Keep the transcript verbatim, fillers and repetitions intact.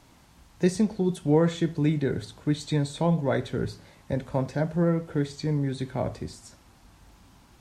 This includes worship leaders, Christian songwriters, and contemporary Christian music artists.